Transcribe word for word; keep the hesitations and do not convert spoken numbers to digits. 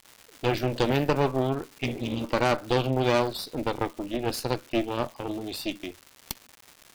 L'Ajuntament de Begur implementarà dos models de recollida selectiva al municipi.